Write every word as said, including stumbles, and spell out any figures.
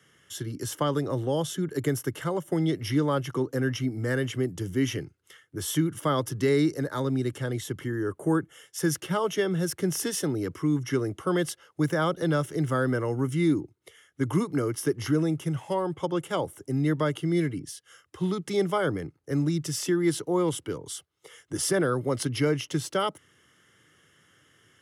City is filing a lawsuit against the California Geological Energy Management Division. The suit, filed today in Alameda County Superior Court, says CalGEM has consistently approved drilling permits without enough environmental review. The group notes that drilling can harm public health in nearby communities, pollute the environment, and lead to serious oil spills. The center wants a judge to stop